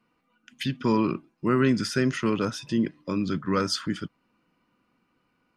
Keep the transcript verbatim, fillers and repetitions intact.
People wearing the same shirt are sitting on the grass with a